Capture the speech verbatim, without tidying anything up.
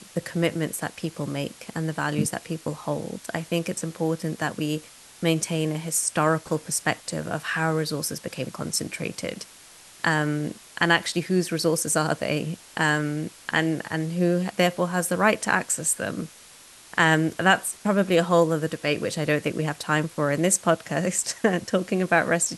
the commitments that people make and the values that people hold. I think it's important that we maintain a historical perspective of how resources became concentrated, um, and actually whose resources are they, um, and, and who therefore has the right to access them. Um, that's probably a whole other debate, which I don't think we have time for in this podcast, talking about restitution.